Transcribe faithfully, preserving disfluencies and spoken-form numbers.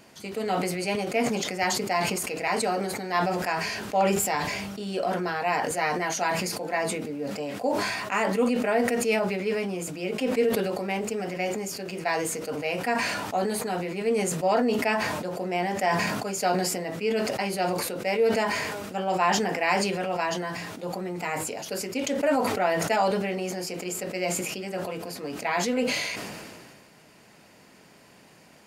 Institutno obezbeđenje tehničke zaštite arhivske građe, odnosno nabavka polica i ormara za našu arhivsku građu i biblioteku, a drugi projekat je objavljivanje zbirke Pirot o dokumentima devetnaestog i dvadesetog veka, odnosno objavljivanje zbornika dokumenta koji se odnose na Pirot, a iz ovog su perioda vrlo važna građa i vrlo važna dokumentacija. Što se tiče prvog projekta, odobreni iznos je trista pedeset hiljada koliko smo i tražili.